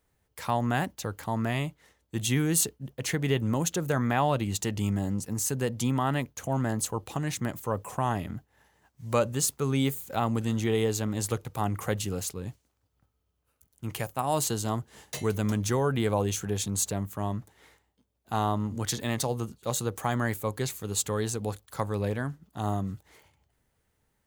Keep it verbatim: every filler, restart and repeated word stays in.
Calmet or Calme, the Jews attributed most of their maladies to demons and said that demonic torments were punishment for a crime. But this belief um, within Judaism is looked upon credulously. In Catholicism, where the majority of all these traditions stem from, um, which is and it's all the, also the primary focus for the stories that we'll cover later, um,